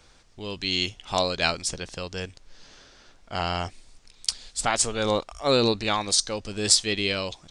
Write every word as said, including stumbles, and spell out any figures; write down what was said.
will be hollowed out instead of filled in. Uh, so that's a little, a little beyond the scope of this video.